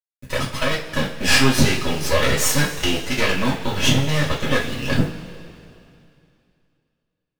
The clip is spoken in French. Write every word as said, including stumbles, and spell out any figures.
L'interprète José González est également originaire de la ville.